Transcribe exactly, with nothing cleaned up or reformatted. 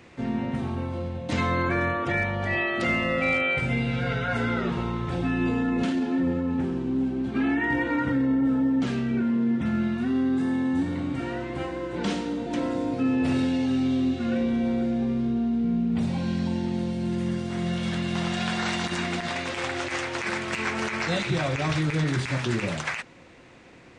Thank y'all. Y'all be ready to come do that.